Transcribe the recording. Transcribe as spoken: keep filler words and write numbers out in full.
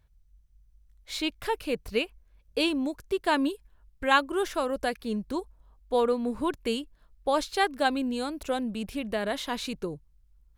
শিক্ষাক্ষেত্রে এই মুক্তিকামী প্রাগ্রসরতা কিন্তু পরমুহূর্তেই পশ্চাদ্গামী নিয়ন্ত্রণ বিধির দ্বারা শাসিত